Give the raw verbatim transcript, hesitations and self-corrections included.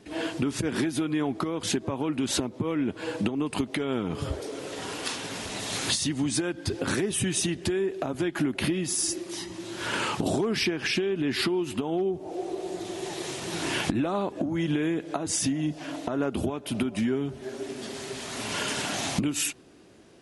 de faire résonner encore ces paroles de saint Paul dans notre cœur. Si vous êtes ressuscités avec le Christ, recherchez les choses d'en haut, là où il est assis à la droite de Dieu. Ne